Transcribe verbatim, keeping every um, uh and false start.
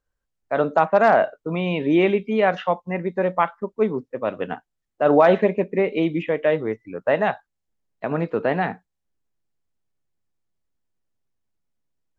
কারণ তাছাড়া তুমি রিয়েলিটি আর স্বপ্নের ভিতরে পার্থক্যই বুঝতে পারবে না। তার ওয়াইফের ক্ষেত্রে এই বিষয়টাই হয়েছিল, তাই না? এমনই তো, তাই না?